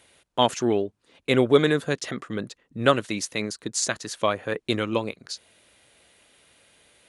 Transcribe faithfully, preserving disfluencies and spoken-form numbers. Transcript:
After all, in a woman of her temperament, none of these things could satisfy her inner longings.